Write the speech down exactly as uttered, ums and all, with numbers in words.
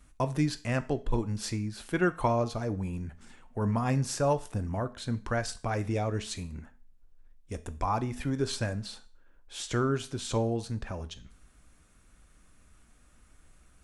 Of these ample potencies, fitter cause, I ween, were mind self than marks impressed by the outer scene. Yet the body through the sense stirs the soul's intelligence.